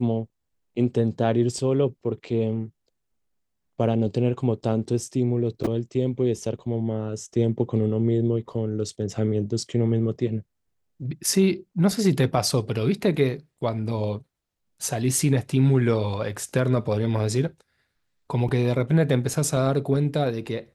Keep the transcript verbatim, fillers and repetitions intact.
como intentar ir solo porque para no tener como tanto estímulo todo el tiempo y estar como más tiempo con uno mismo y con los pensamientos que uno mismo tiene. Vi- Sí, no sé si te pasó, pero viste que cuando salís sin estímulo externo, podríamos decir, como que de repente te empezás a dar cuenta de que